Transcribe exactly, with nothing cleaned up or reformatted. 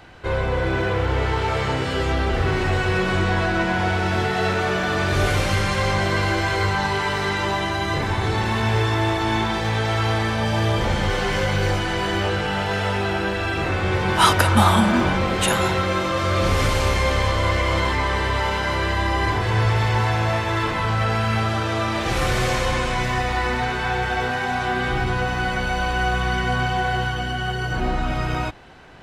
Welcome home, John.